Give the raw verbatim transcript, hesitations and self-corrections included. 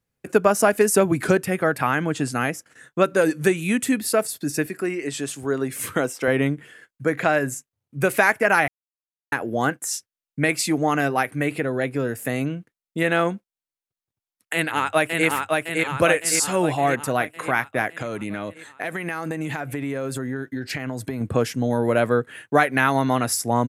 the bus life is, so we could take our time, which is nice. But the the YouTube stuff specifically is just really frustrating because the fact that I at once makes you want to like make it a regular thing, you know. And I like and if I, like, it, I, but it's so I, hard like, to like crack that code, you know. Every now and then you have videos or your your channel's being pushed more or whatever. Right now I'm on a slump.